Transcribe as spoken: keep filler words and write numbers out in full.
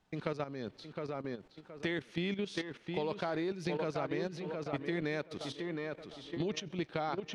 em casamento, em casamento, ter filhos, ter filhos, colocar eles em casamentos, em casamento, e ter netos, e ter netos, multiplicar, multiplicar